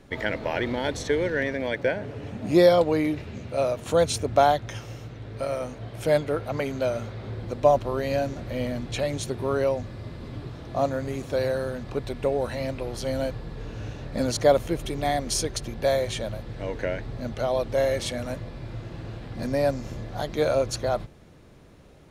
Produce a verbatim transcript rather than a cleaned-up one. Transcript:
Any kind of body mods to it or anything like that? Yeah, we uh, Frenched the back uh, fender, I mean uh, the bumper in, and changed the grill underneath there and put the door handles in it. And it's got a fifty-nine sixty dash in it. Okay. Impala dash in it. And then I guess it's got